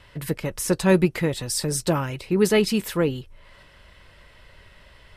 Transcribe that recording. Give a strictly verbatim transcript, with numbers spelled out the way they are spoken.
Advocate Sir Toby Curtis has died. He was eighty-three.